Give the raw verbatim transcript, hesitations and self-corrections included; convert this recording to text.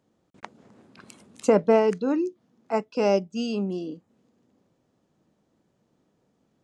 تبادل أكاديمي